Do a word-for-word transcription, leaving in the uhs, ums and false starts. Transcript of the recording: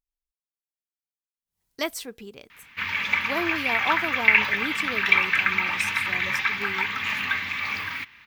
Let's repeat it. When we are overwhelmed and need to regulate our nervous systems, we